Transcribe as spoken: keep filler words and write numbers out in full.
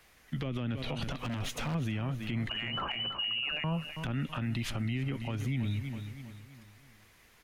Über seine Tochter Anastasia ging dann an die Familie Orsini.